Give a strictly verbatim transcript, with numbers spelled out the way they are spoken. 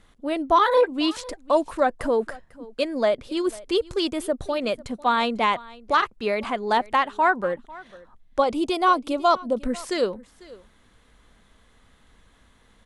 When Bonnet reached Ocracoke Inlet, he was deeply disappointed to find that Blackbeard had left that harbor, but he did not give up the pursuit.